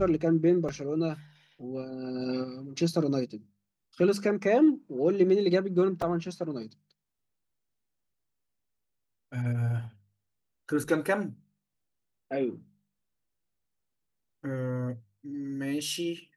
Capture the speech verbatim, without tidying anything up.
اللي كان بين برشلونة ومانشستر يونايتد خلص كام كام، وقول لي مين اللي جاب الجون بتاع مانشستر يونايتد. آه، خلص كام كام؟ ايوه آه، ماشي.